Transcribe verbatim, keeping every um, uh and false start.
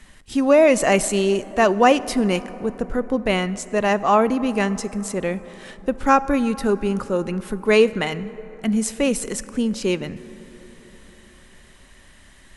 He wears, I see, that white tunic with the purple bands that I have already begun to consider the proper utopian clothing for grave men, and his face is clean-shaven.